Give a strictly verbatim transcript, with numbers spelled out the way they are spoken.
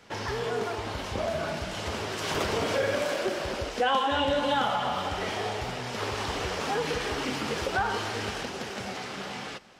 加油加油加油！